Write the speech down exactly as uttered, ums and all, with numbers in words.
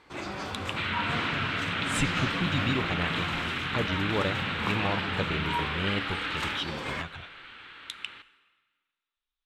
Sikukuu biro kanyakla ka ji riwore gi mor kaka bende jomepo kendo chiemo kanyakla.